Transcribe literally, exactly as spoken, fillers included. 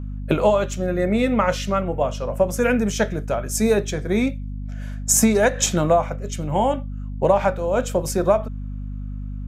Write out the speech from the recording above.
الاو اتش من اليمين مع الشمال مباشره، فبصير عندي بالشكل التالي سي اتش ثلاثة سي اتش، لان راحت اتش من هون وراحت او اتش، فبصير رابطه